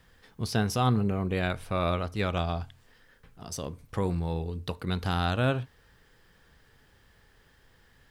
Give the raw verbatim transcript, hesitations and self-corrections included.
Och sen så använder de det för att göra alltså promo-dokumentärer.